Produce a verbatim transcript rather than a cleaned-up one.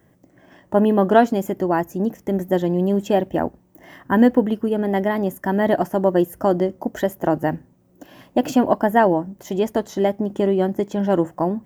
Pomimo groźnej sytuacji nikt w tym zdarzeniu nie ucierpiał, a my publikujemy nagranie z kamery osobowej Skody ku przestrodze. Jak się okazało, trzydziestotrzyletni kierujący ciężarówką